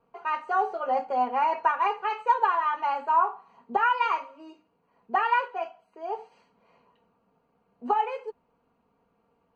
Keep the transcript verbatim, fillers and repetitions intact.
Attraction sur le terrain, par attraction dans la maison, dans la vie, dans l'affectif, voler du